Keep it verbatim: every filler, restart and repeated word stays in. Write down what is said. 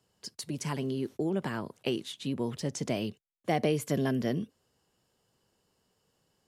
to be telling you all about H G Water today. They're based in London.